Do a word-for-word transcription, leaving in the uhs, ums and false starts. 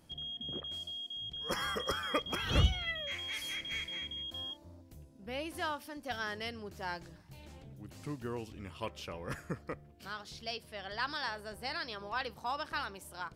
באיזה אופן תרענן מותג? With two girls in a hot shower. מר שלייפר, למה לעזאזל אני אמורה לבחור בך למשרה?